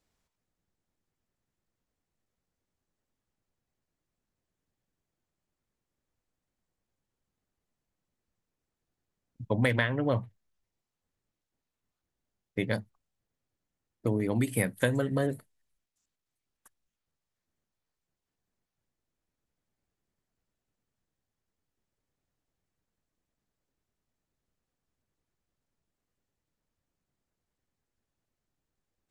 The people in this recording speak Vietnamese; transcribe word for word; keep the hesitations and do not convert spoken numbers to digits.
Cũng may mắn đúng không? Thì đó, tôi không biết kìa, tới mới mới